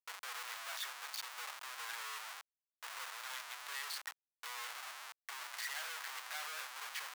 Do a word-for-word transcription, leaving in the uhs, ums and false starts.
después de la invasión del seis de octubre del dos mil veintitrés, eh, que se ha reflejado en muchos